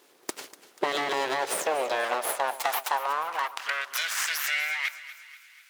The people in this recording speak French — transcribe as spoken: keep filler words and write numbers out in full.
Elle est la racine de l'Ancien Testament la plus diffusée.